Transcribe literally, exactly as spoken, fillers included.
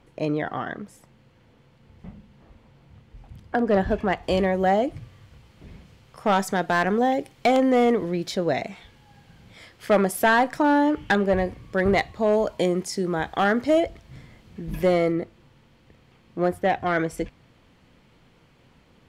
in your arms. I'm going to hook my inner leg, cross my bottom leg, and then reach away. From a side climb, I'm going to bring that pole into my armpit. Then once that arm is secured,